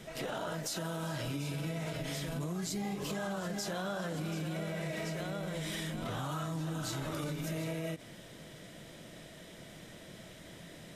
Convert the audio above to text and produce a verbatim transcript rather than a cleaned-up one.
क्या चाहिए मुझे, क्या चाहिए, क्या मुझको तेरे